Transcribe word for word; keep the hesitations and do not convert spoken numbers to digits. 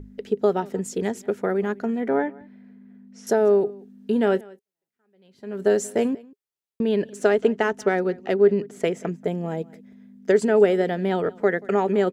people have often seen us before we knock on their door. So, you know, it's a combination of those things. I mean, so I think that's where I would I wouldn't say something like, there's no way that a male reporter, an all-male